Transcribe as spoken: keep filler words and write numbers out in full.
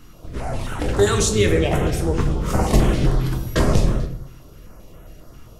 Ja już nie wiem, jak to szło.